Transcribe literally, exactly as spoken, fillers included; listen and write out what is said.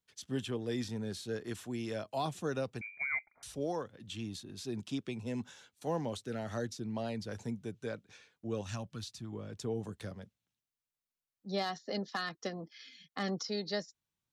spiritual laziness, uh, if we uh, offer it up in for Jesus and keeping him foremost in our hearts and minds, I think that that will help us to uh, to overcome it. Yes, in fact, and and to just